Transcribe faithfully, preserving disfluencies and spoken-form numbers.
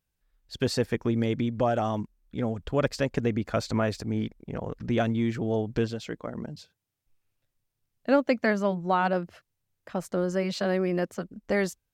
specifically maybe, but, um, you know, to what extent could they be customized to meet, you know, the unusual business requirements? I don't think there's a lot of customization. I mean, it's a, there's